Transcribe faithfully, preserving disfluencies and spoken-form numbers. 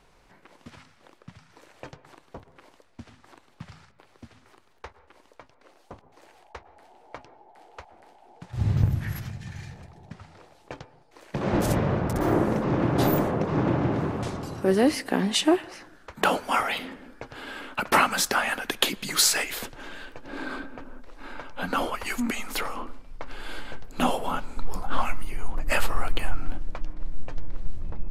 Were those gunshots? Don't worry. I promised Diana to keep you safe. I know what you've been through. No one will harm you ever again.